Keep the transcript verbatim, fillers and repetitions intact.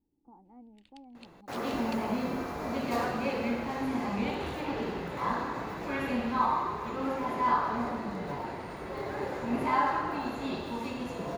ก่อนหน้านี้ก็ยังเห็นครับ